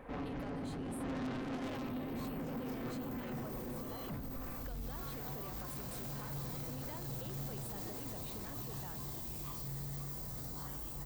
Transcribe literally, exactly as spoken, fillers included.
एकादशी ब्राह्मण शिजू देण्याची ऐपत असणारी कंगाल शेतकऱ्यापासून सुद्धा निदान एक पैसा तरी दक्षिणा घेतात.